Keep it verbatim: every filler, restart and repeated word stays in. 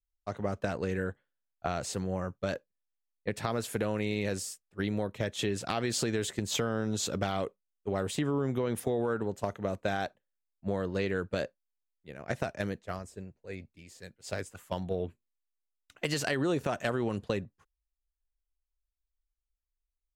talk about that later uh, some more. But you know, Thomas Fidone has three more catches. Obviously, there's concerns about the wide receiver room going forward. We'll talk about that more later. But, you know, I thought Emmett Johnson played decent besides the fumble. I just, I really thought everyone played